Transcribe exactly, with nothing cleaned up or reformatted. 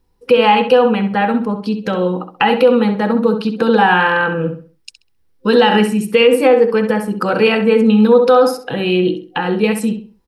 Que hay que aumentar un poquito, hay que aumentar un poquito la, pues la resistencia, haz de cuenta, si corrías diez minutos, el- al día siguiente